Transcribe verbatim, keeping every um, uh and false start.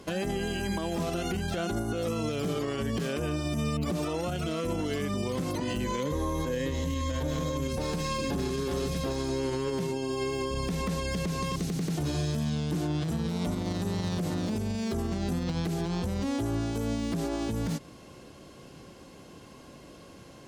Aim, I wanna be chancellor again, although I know it won't be the same as before.